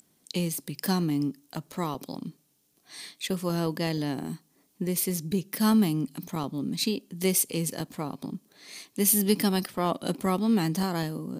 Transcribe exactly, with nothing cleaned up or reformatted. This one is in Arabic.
is becoming a problem. شوفوا هاو قال this is becoming a problem ماشي this is a problem. this is becoming a problem معناتها راهو